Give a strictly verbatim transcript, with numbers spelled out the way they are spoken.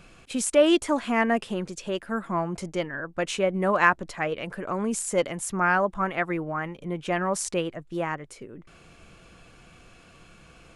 She stayed till Hannah came to take her home to dinner, but she had no appetite and could only sit and smile upon everyone in a general state of beatitude.